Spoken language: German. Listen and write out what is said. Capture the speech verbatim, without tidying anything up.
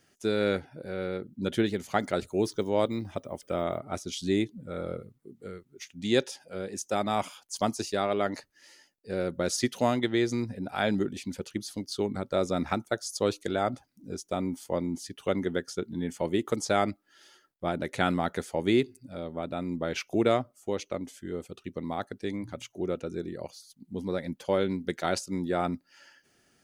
äh, natürlich in Frankreich groß geworden, hat auf der H S G äh, äh, studiert, äh, ist danach zwanzig Jahre lang äh, bei Citroën gewesen, in allen möglichen Vertriebsfunktionen, hat da sein Handwerkszeug gelernt, ist dann von Citroën gewechselt in den V W-Konzern, war in der Kernmarke V W, äh, war dann bei Škoda Vorstand für Vertrieb und Marketing, hat Škoda tatsächlich auch, muss man sagen, in tollen, begeisternden Jahren